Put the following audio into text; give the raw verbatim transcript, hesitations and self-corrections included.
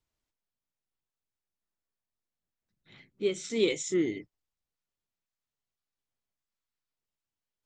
也是也是，